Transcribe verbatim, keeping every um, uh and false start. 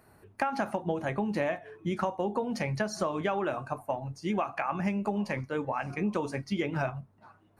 監察服務提供者，以確保工程質素優良及防止或減輕工程對環境造成之影響